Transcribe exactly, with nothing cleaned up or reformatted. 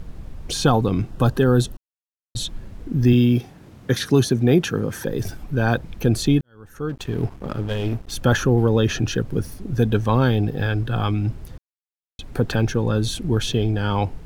seldom, but there is the exclusive nature of faith, that conceit I referred to, of a special relationship with the divine and um, potential, as we're seeing now